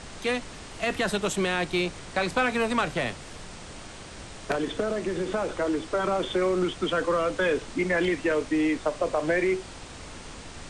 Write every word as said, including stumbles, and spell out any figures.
Και έπιασε το σημαίακι. Καλησπέρα κύριε Δήμαρχε. Καλησπέρα και σε εσάς. Καλησπέρα σε όλους τους ακροατές. Είναι αλήθεια ότι σε αυτά τα μέρη